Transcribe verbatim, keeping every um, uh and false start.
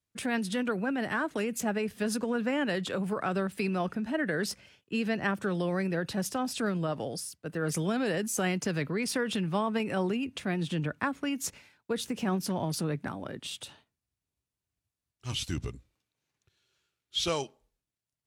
Transgender women athletes have a physical advantage over other female competitors, even after lowering their testosterone levels. But there is limited scientific research involving elite transgender athletes, which the council also acknowledged. How stupid. So